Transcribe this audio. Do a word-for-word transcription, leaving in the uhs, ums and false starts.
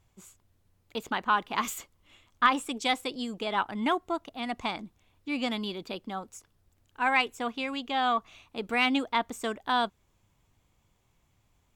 it's my podcast. I suggest that you get out a notebook and a pen. You're going to need to take notes. All right, so here we go. A brand new episode of